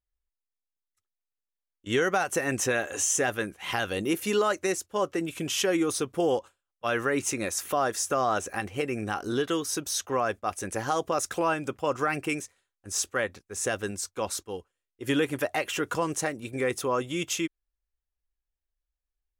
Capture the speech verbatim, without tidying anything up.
You're about to enter seventh heaven. If you like this pod, then you can show your support by rating us five stars and hitting that little subscribe button to help us climb the pod rankings and spread the Sevens gospel. If you're looking for extra content, you can go to our YouTube